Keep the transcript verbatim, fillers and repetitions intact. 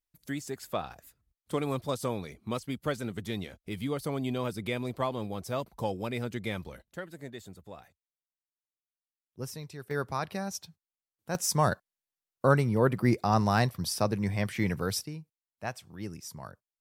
three six five. twenty-one plus only. Must be present in Virginia. If you or someone you know has a gambling problem and wants help, call one eight hundred gambler. Terms and conditions apply. Listening to your favorite podcast? That's smart. Earning your degree online from Southern New Hampshire University? That's really smart.